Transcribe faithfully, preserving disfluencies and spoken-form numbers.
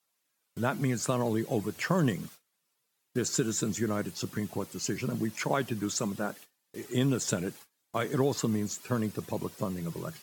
And that means not only overturning the Citizens United Supreme Court decision, and we've tried to do some of that in the Senate, uh, it also means turning to public funding of elections.